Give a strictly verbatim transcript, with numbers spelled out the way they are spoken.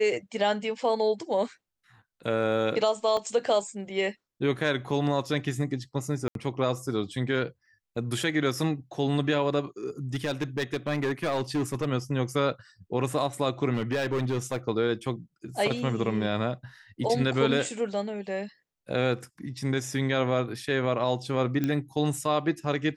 E, direndiğin falan oldu mu? Ee, Biraz daha altıda kalsın diye. Yok, hayır, kolumun altından kesinlikle çıkmasını istiyorum. Çok rahatsız ediyor. Çünkü e, duşa giriyorsun, kolunu bir havada e, dikeltip bekletmen gerekiyor. Alçıyı ıslatamıyorsun, yoksa orası asla kurumuyor. Bir ay boyunca ıslak kalıyor. Öyle çok saçma bir durum Ay, yani. onun İçinde kolunu böyle, çürür lan öyle. evet, içinde sünger var, şey var, alçı var. Bildiğin kolun sabit, hareket